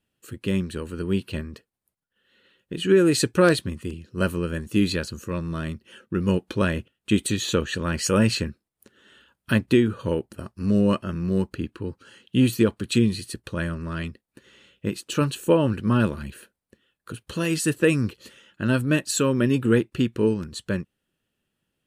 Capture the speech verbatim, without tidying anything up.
for games over the weekend. It's really surprised me the level of enthusiasm for online remote play due to social isolation. I do hope that more and more people use the opportunity to play online. It's transformed my life, because play's the thing, and I've met so many great people and spent